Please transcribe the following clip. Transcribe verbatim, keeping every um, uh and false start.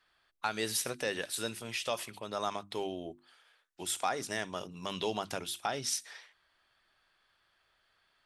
A mesma estratégia. A Suzanne von Richthofen, quando ela matou os pais, né? ma- Mandou matar os pais.